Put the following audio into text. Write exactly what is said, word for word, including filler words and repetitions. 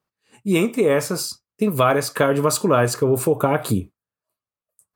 E entre essas, tem várias cardiovasculares que eu vou focar aqui.